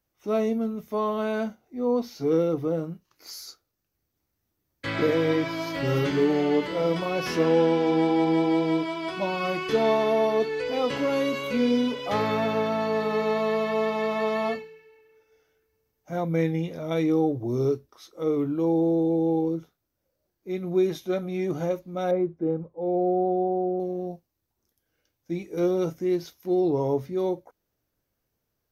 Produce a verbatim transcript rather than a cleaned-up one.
flame and fire, your servants. Bless the Lord, O my soul, my God, how great you are. How many are your works, O Lord? In wisdom you have made them all. The earth is full of your